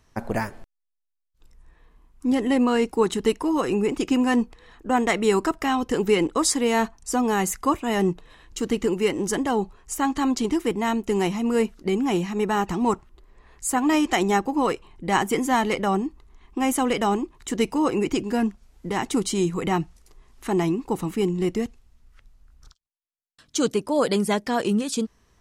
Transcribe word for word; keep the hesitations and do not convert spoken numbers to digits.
của Đảng. Nhận lời mời của Chủ tịch Quốc hội Nguyễn Thị Kim Ngân, đoàn đại biểu cấp cao Thượng viện Australia do ngài Scott Ryan, Chủ tịch Thượng viện dẫn đầu, sang thăm chính thức Việt Nam từ ngày hai mươi đến ngày hai mươi ba tháng một. Sáng nay tại nhà Quốc hội đã diễn ra lễ đón. Ngay sau lễ đón, Chủ tịch Quốc hội Nguyễn Thị Kim Ngân đã chủ trì hội đàm. Phản ánh của phóng viên Lê Tuyết. Chủ tịch Quốc hội đánh giá cao ý nghĩa chuyến